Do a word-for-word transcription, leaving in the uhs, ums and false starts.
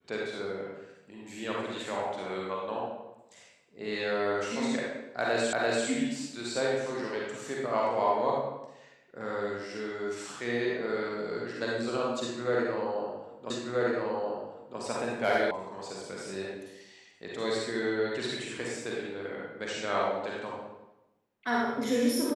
peut-être euh, une vie un peu différente euh, maintenant. Et euh, je pense qu'à la, à la suite de ça, une fois que j'aurai tout fait par rapport à moi, euh, je ferai, euh, je m'amuserai un petit peu à aller dans, dans, un petit peu aller dans, dans certaines périodes, comment ça se passait. Et toi, est-ce que, qu'est-ce que tu ferais si tu avais une machine à remonter le temps? Ah, je veux juste